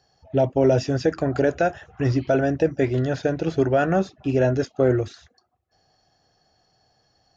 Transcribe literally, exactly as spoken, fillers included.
La población se concreta principalmente en pequeños centros urbanos y grandes pueblos.